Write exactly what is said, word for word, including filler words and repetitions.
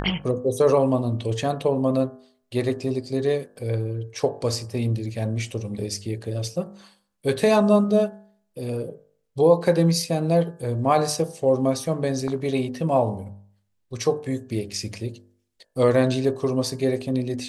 Profesör olmanın, doçent olmanın gereklilikleri e, çok basite indirgenmiş durumda eskiye kıyasla. Öte yandan da e, bu akademisyenler e, maalesef formasyon benzeri bir eğitim almıyor. Bu çok büyük bir eksiklik. Öğrenciyle kurması gereken iletişim